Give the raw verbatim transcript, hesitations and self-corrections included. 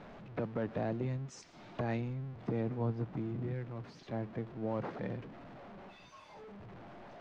The battalion's time there was a period of static warfare.